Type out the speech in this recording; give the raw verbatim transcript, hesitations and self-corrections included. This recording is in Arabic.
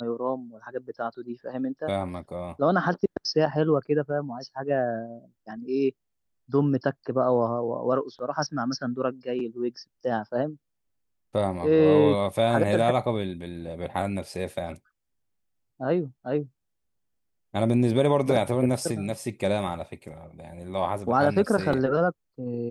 يرام والحاجات بتاعته دي، فاهم انت؟ فاهمك اه. لو انا حالتي النفسيه حلوه كده فاهم، وعايز حاجه يعني ايه، دم تك بقى وه- وه- وارقص واروح اسمع مثلا دورك جاي الويجز بتاع، فاهم؟ فاهمك، إيه هو فعلا هي حاجات لها الح... علاقة بال... بال... بالحالة النفسية فعلا. ايوه ايوه. انا بالنسبة لي برضه بس يعتبر نفس نفس الكلام على فكرة، يعني اللي هو حسب الحالة وعلى فكره النفسية. خلي بالك،